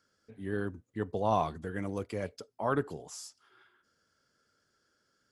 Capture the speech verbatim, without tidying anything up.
your your blog. They're going to look at articles.